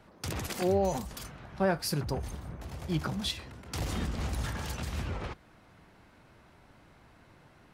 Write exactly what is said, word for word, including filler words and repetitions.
おお、早くするといいかもしれん。